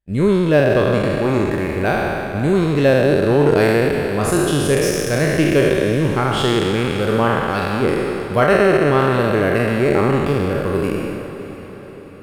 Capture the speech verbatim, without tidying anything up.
New England பகுதிக்கு போயிருக்கிறீங்களா? New England, road Island, மசச்சூசெட்ஸ், Connecticut, new Hampshire, மேல் Vermont ஆகிய வடகிழக்கு மாநிலங்கள் அடங்கிய அமெரிக்க நிலப்பகுதி.